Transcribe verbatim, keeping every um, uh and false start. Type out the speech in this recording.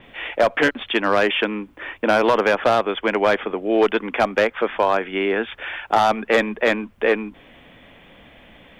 our parents' generation, you know, a lot of our fathers went away for the war, didn't come back for five years, um, and and and